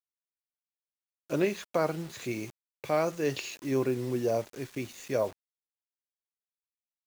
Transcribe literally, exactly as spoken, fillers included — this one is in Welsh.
Yn eich barn chi, pa ddull yw'r un mwyaf effeithiol?